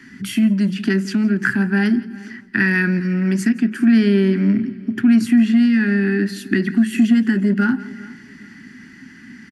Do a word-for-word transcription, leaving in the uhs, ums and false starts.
d'éducation, de travail. Euh, mais c'est vrai que tous les, tous les sujets, euh, bah, du coup, sujet à débat,